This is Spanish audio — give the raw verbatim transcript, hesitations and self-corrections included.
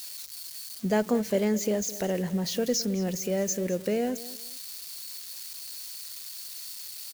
Da conferencias para las mayores universidades europeas